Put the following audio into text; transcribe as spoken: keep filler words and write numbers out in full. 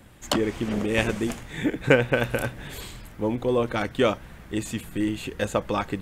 Que merda, hein? Vamos colocar aqui, ó, esse feixe, essa placa